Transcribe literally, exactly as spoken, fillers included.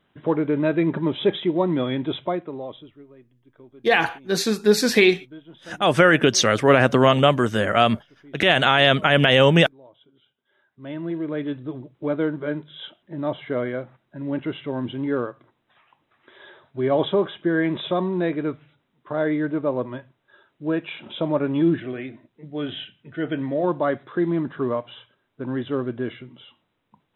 reported a net income of sixty-one million dollars despite the losses related to COVID nineteen. Yeah, this is this is he. Oh, very good, sir. I was worried I had the wrong number there. Um, again, I am I am Naomi. Losses, mainly related to the weather events in Australia and winter storms in Europe. We also experienced some negative prior year development, which, somewhat unusually, was driven more by premium true-ups than reserve additions.